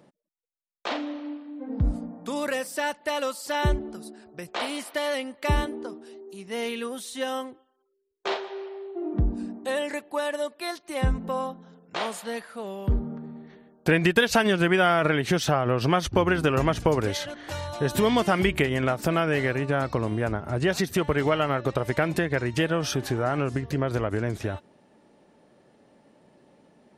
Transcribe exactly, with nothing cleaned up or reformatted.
Tú rezaste a los santos, vestiste de encanto y de ilusión. El recuerdo que el tiempo nos dejó. treinta y tres años de vida religiosa, los más pobres de los más pobres. Estuvo en Mozambique y en la zona de guerrilla colombiana. Allí asistió por igual a narcotraficantes, guerrilleros y ciudadanos víctimas de la violencia.